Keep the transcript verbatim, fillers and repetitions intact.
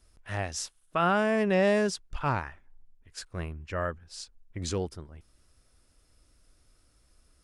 "As fine as pie!" exclaimed Jarvis exultantly.